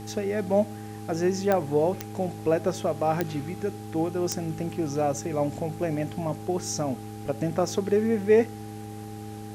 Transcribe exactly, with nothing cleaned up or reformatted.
Isso aí é bom. Às vezes já volta e completa a sua barra de vida toda. Você não tem que usar, sei lá, um complemento, uma poção para tentar sobreviver.